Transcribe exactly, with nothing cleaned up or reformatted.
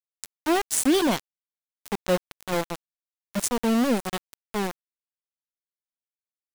I've seen it, said Clover, and so they knew what it was.